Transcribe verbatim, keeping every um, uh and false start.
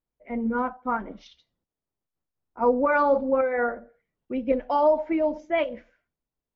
and not punished. A world where we can all feel safe